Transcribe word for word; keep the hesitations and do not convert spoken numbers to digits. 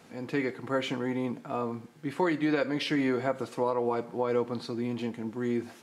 and take a compression reading. Um, before you do that, make sure you have the throttle wide, wide open so the engine can breathe.